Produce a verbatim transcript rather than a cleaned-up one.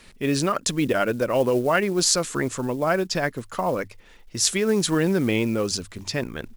It is not to be doubted that although Whitey was suffering from a light attack of colic, his feelings were in the main those of contentment.